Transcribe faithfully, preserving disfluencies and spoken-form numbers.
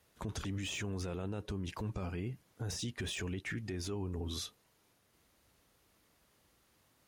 Contributions à l'anatomie comparée ainsi que sur l'étude des zoonoses.